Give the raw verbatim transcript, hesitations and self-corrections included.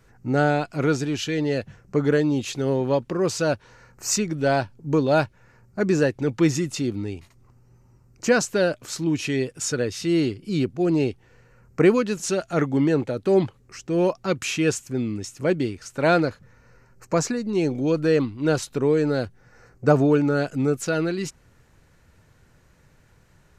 на разрешение пограничного вопроса всегда была обязательно позитивной. Часто в случае с Россией и Японией приводится аргумент о том, что общественность в обеих странах в последние годы настроена довольно националистически.